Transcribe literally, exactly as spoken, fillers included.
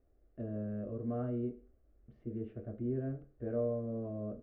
eh, ormai si riesce a capire, però